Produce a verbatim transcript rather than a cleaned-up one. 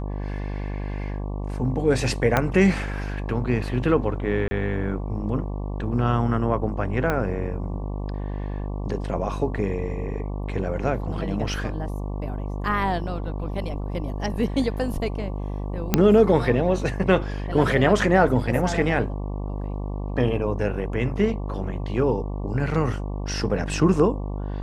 Fue un poco desesperante, tengo que decírtelo, porque, bueno, tuve una, una nueva compañera de, de trabajo que, que la verdad, congeniamos... Son las peores. Ah, no, no, congenian, congenian. Así, yo pensé que... Uh, no, no, congeniamos, no, congeniamos genial, congeniamos genial. Okay. Pero de repente cometió un error súper absurdo